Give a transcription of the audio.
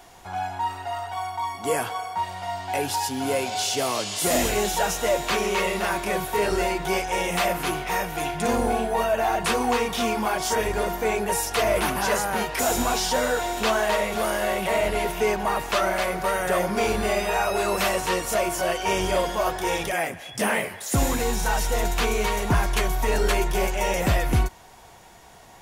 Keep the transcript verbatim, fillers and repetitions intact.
Yeah, H T H all day. Soon as I step in, I can feel it getting heavy, heavy. Do what I do and keep my trigger finger steady. Just because my shirt plain, plain and it fit my frame, don't mean that I will hesitate to end your fucking game. Damn. Soon as I step in, I can feel it getting heavy.